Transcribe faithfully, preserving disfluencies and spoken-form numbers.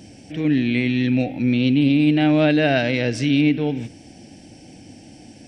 للمؤمنين ولا يزيد